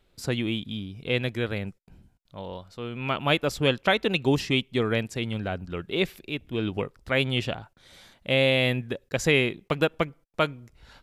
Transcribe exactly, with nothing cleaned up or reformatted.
sa U A E, eh nagre-rent. Oo. So, ma- might as well try to negotiate your rent sa inyong landlord if it will work. Try nyo siya. And kasi pag, pag, pag,